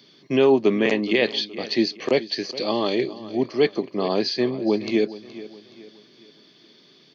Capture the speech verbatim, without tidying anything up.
know the man yet, but his practiced eye would recognize him when he appeared.